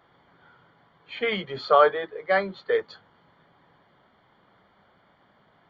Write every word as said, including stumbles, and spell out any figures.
She decided against it.